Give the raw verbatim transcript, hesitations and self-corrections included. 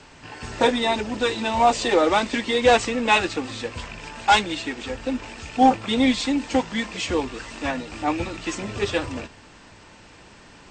Tabii yani burada inanılmaz şey var. Ben Türkiye'ye gelseydim nerede çalışacak? Hangi işi yapacaktım? Bu benim için çok büyük bir şey oldu. Yani ben bunu kesinlikle şey yapmıyorum.